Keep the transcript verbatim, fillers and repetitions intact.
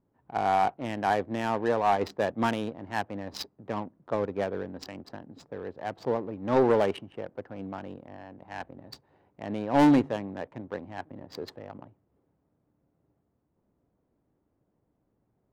Uh, and I've now realized that money and happiness don't go together in the same sentence. There is absolutely no relationship between money and happiness. And the only thing that can bring happiness is family.